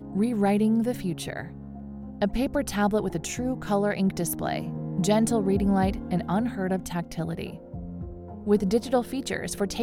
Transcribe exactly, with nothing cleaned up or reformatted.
Rewriting the future. A paper tablet with a true color ink display, gentle reading light, and unheard of tactility. With digital features for taking